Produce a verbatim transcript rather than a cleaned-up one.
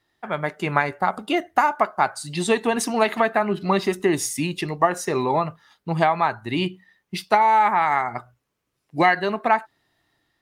Ah, mas queimar etapa? Que etapa, cara? dezoito anos esse moleque vai estar no Manchester City, no Barcelona, no Real Madrid. Está guardando pra...